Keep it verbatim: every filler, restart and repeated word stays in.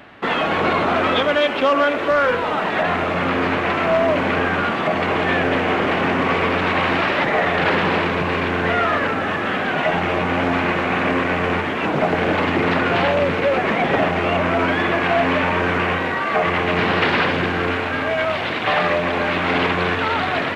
Women and children first.